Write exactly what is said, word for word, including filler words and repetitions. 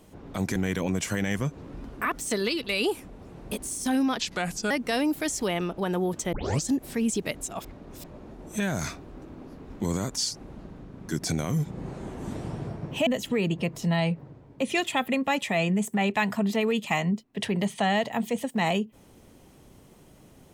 Uncle made it on the train, Ava? Absolutely. It's so much better going for a swim when the water doesn't freeze your bits off. Yeah. Well, that's good to know. Here, that's really good to know. If you're travelling by train this May Bank Holiday weekend between the third and fifth of May,